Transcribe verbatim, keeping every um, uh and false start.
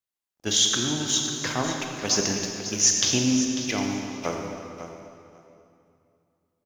The school's current president is Kim Jong-ho.